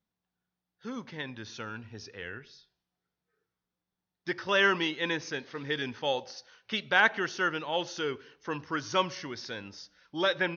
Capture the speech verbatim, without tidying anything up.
Who can discern his errors? Declare me innocent from hidden faults. Keep back your servant also from presumptuous sins. Let them